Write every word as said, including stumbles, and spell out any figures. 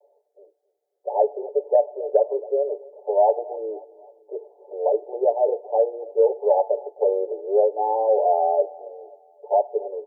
I think that Justin Jefferson is probably just slightly ahead of Tyreek Hill for offensive player of the year right now. Uh, he's tough in his